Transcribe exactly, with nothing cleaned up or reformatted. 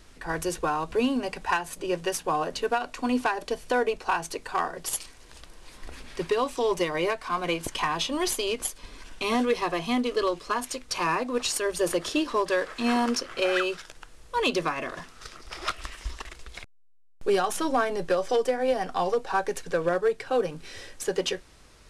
cards as well, bringing the capacity of this wallet to about twenty-five to thirty plastic cards. The billfold area accommodates cash and receipts, and we have a handy little plastic tag which serves as a key holder and a money divider. We also line the billfold area and all the pockets with a rubbery coating so that your